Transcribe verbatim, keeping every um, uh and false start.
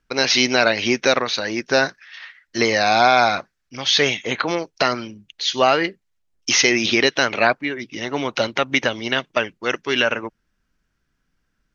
Bueno, así naranjita, rosadita, le da, no sé, es como tan suave y se digiere tan rápido y tiene como tantas vitaminas para el cuerpo y la recuperación.